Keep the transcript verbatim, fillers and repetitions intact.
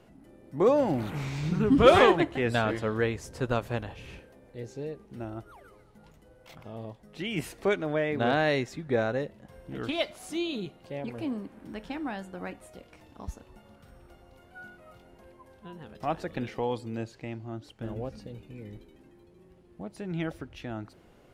Boom! Boom! Now it's a race to the finish. Is it? No. Oh. Jeez, putting away. Nice, with... you got it. You can't see. Camera. You can. The camera is the right stick, also. I don't have a Lots of controls in this game, huh? Spin. Now what's in here? What's in here for chunks?